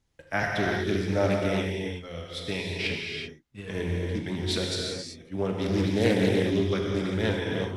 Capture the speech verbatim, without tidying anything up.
Actor is not a game of staying in shape Yeah. and keeping your sexy. If you wanna be a leading man, you gotta look like a leading man, you know?